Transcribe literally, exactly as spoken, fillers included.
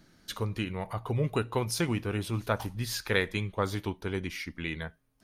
Discontinuo ha comunque conseguito risultati discreti in quasi tutte le discipline.